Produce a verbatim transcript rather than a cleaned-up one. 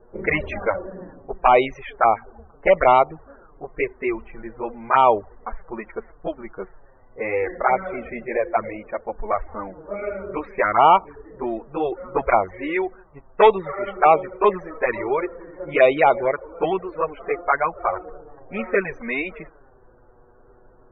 crítica. O país está quebrado, o P T utilizou mal as políticas públicas é, para atingir diretamente a população do Ceará, do, do, do Brasil, de todos os estados, de todos os interiores, e aí agora todos vamos ter que pagar o pato. Infelizmente,